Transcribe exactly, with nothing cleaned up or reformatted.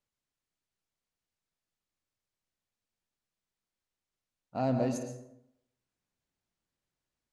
Ah, mas